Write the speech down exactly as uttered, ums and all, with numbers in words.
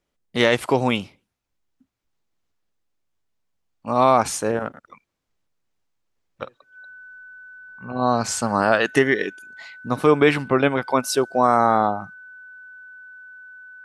E aí ficou ruim. Nossa, é- nossa, mano. É, Teve, não foi o mesmo problema que aconteceu com a